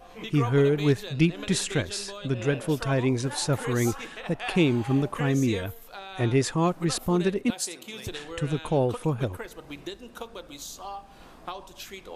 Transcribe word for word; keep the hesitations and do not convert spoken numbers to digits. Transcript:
He heard with deep distress the dreadful tidings of suffering that came from the Crimea, and his heart responded instantly to the call for help.